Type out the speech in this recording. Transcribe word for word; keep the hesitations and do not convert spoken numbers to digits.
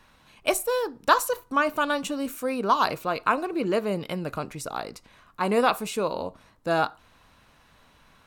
It's the, that's the, my financially free life. Like, I'm going to be living in the countryside. I know that for sure, that